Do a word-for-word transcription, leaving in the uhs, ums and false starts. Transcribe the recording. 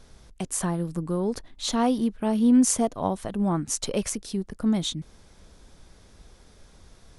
At sight of the gold, Shah Ibrahim set off at once to execute the commission.